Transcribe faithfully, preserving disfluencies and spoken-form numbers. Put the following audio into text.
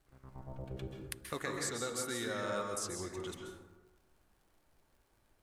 Okay, so that's the, uh, let's see, we can just